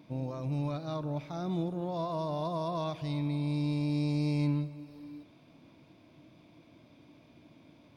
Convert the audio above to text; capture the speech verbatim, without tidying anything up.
وهو أرحم الراحمين.